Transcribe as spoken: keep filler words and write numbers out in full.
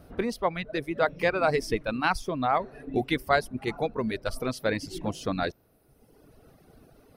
principalmente devido à queda da receita nacional, o que faz com que comprometa as transferências constitucionais.